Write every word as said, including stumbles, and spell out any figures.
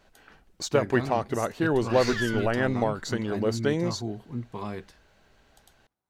step we talked about here was leveraging landmarks in your listings.